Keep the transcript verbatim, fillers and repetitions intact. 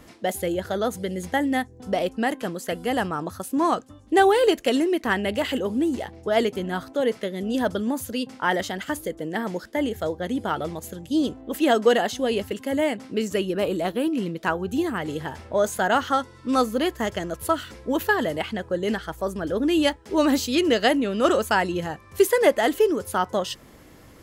بس هي خلاص بالنسبة لنا بقت ماركة مسجلة مع مخصمات. نوال اتكلمت عن نجاح الأغنية وقالت إنها اختارت تغنيها بالمصري علشان حست إنها مختلفة وغريبة على المصريين وفيها جرأة شوية في الكلام مش زي باقي الأغاني اللي متعودين عليها. والصراحة نظرتها كانت صح، وفعلا إحنا كلنا حفظنا الأغنية وماشيين نغني ونرقص عليها. في سنة ألفين وتسعتاشر